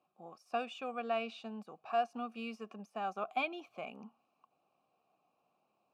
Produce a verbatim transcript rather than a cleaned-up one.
or social relations or personal views of themselves or anything